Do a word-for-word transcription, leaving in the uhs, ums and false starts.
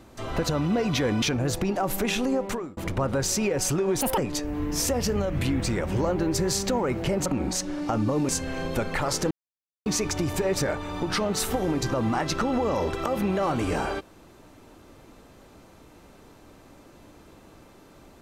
that a major engine has been officially approved by the C S Lewis estate, set in the beauty of London's historic Kensington's and moments the custom sixty theatre will transform into the magical world of Narnia.